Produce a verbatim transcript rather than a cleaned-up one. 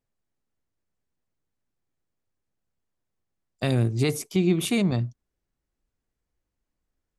Evet. Jet ski gibi bir şey mi?